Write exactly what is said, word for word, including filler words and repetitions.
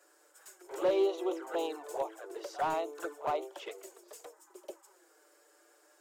blazed with plain water beside the white chickens.